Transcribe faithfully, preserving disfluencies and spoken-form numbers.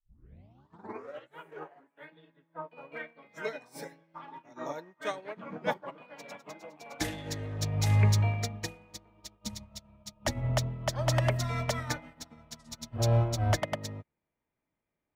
Lancawan.